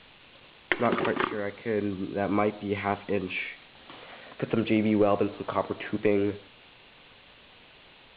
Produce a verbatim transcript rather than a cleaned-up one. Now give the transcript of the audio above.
Not quite sure. I could, that might be half inch. Put some J B weld and some copper tubing.